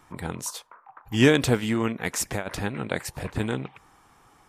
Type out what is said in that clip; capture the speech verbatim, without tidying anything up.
kannst. Wir interviewen Experten und Expertinnen